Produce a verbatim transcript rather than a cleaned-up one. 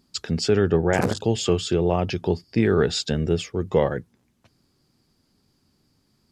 is considered a radical sociological theorist in this regard.